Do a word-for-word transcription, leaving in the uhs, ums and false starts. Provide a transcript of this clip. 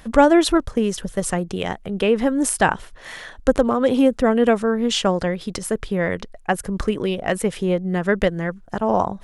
The brothers were pleased with this idea and gave him the stuff, but the moment he had thrown it over his shoulder, he disappeared as completely as if he had never been there at all.